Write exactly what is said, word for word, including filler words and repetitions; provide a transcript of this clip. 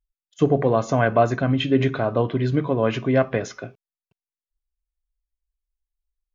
Sua população é basicamente dedicada ao turismo ecológico e à pesca.